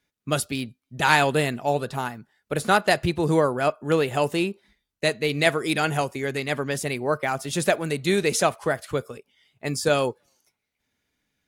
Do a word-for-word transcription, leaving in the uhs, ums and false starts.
must be dialed in all the time. But it's not that people who are re- really healthy, that they never eat unhealthy or they never miss any workouts. It's just that when they do, they self-correct quickly. And so